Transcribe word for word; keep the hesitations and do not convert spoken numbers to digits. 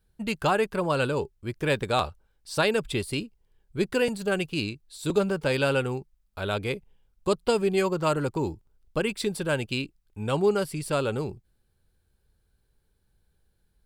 ఇలాంటి కార్యక్రమాలలో విక్రేతగా sign up చేసి, విక్రయించడానికి సుగంధ తైలాలను, అలాగే కొత్త వినియోగదారులకు పరీక్షించడానికి నమూనా సీసాలను.